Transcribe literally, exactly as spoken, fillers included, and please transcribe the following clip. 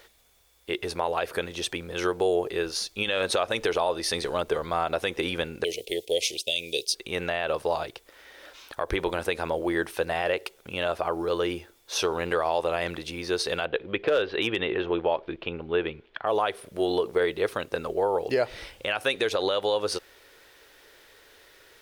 is my life going to just be miserable? Is, you know, and so I think there's all these things that run through our mind. I think that even there's a peer pressure thing that's in that of like, are people going to think I'm a weird fanatic, you know, if I really surrender all that I am to Jesus? And I do, because even as we walk through kingdom living, our life will look very different than the world. Yeah. And I think there's a level of us,